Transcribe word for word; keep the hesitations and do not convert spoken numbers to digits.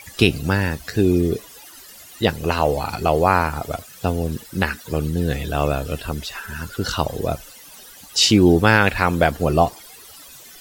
เก่งมากคืออย่างเราอ่ะเราว่าแบบเราหนักเราเหนื่อยเราแบบเราทำช้าคือเขาแบบชิลมากทำแบบหัวเราะ